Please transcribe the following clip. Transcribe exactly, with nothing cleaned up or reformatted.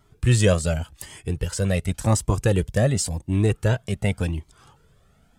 Plusieurs heures. Une personne a été transportée à l'hôpital et son état est inconnu.